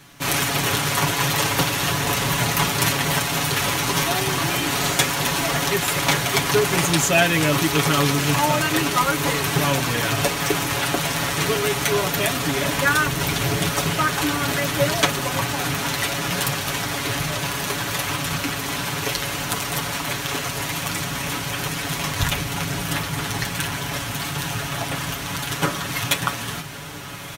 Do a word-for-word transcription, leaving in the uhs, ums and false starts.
It's, it's broken some siding on people's houses. Oh, that means ours is. Probably, yeah. It's going right through our fancy, yeah? Yeah. Fucking on a big hill.